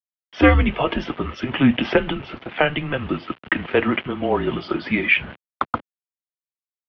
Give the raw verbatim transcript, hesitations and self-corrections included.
Ceremony participants include descendants of the founding members of the Confederate Memorial Association.